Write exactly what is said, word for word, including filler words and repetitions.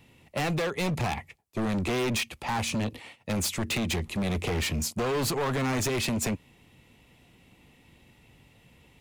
and their impact through engaged, passionate, and strategic communications. Those organizations